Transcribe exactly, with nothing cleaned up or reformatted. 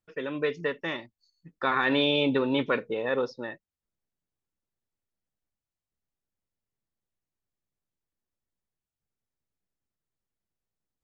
Film बेच देते हैं, कहानी ढूंढनी पड़ती है यार उसमें।